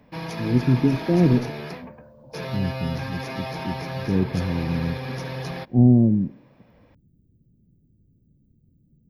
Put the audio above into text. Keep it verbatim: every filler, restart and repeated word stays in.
At least we get started. Okay, it's, it's, it's great to have you. Um,